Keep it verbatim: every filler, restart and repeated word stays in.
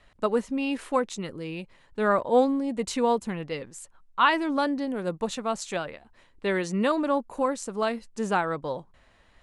But with me, fortunately, there are only the two alternatives, either London or the bush of Australia. There is no middle course of life desirable.